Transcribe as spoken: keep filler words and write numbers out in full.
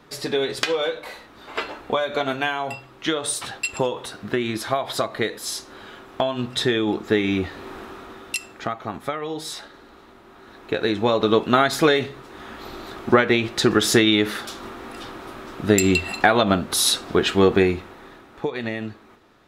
To do its work, we're gonna now just put these half sockets onto the tri-clamp ferrules, get these welded up nicely, ready to receive the elements which we'll be putting in